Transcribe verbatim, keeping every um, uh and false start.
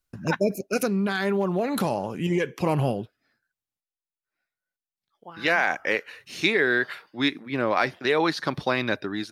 That's that's a nine one one call. You get put on hold. Wow. Yeah, it, here we, you know, I they always complain that the reason